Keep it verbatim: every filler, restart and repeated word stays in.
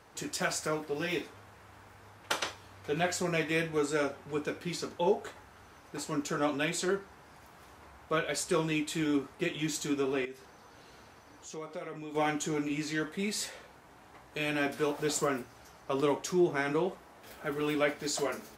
to test out the lathe. The next one I did was uh, with a piece of oak. This one turned out nicer, but I still need to get used to the lathe. So I thought I'd move on to an easier piece, and I built this one, a little tool handle. I really like this one.